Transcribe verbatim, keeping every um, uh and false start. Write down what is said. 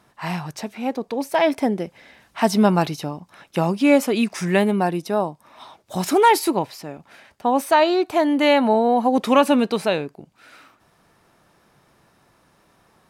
아, 어차피 해도 또 쌓일 텐데. 하지만 말이죠. 여기에서 이 굴레는 말이죠. 벗어날 수가 없어요. 더 쌓일 텐데 뭐 하고 돌아서면 또 쌓여있고.